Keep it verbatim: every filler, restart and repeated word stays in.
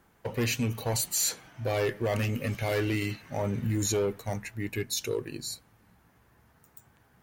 Operational costs by running entirely on user-contributed stories.